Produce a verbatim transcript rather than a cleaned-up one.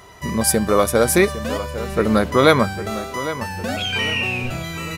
No siempre va a ser así, pero no hay problema.